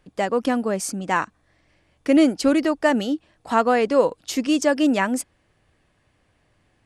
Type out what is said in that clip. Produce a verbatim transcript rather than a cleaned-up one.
있다고 경고했습니다. 그는 조류 독감이 과거에도 주기적인 양상